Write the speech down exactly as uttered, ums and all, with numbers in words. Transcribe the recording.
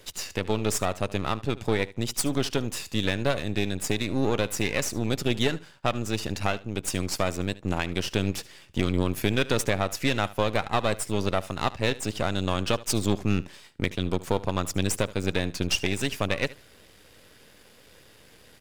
Der Bundesrat hat dem Ampelprojekt nicht zugestimmt. Die Länder, in denen C D U oder C S U mitregieren, haben sich enthalten bzw. mit Nein gestimmt. Die Union findet, dass der Hartz vier Nachfolger Arbeitslose davon abhält, sich einen neuen Job zu suchen. Mecklenburg-Vorpommerns Ministerpräsidentin Schwesig von der S